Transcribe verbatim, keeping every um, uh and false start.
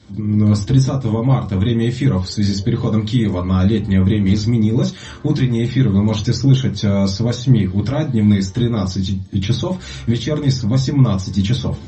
С тридцатого марта время эфиров в связи с переходом Киева на летнее время изменилось. Утренние эфиры вы можете слышать с восьми утра, дневные с тринадцати часов, вечерние с восемнадцати часов.